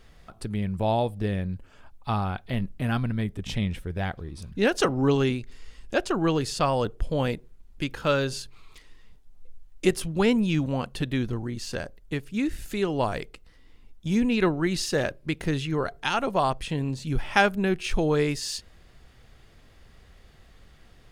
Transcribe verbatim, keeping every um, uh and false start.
to be involved in, uh, and and I'm going to make the change for that reason. Yeah, that's a really that's a really solid point, because it's when you want to do the reset. If you feel like you need a reset because you are out of options, you have no choice,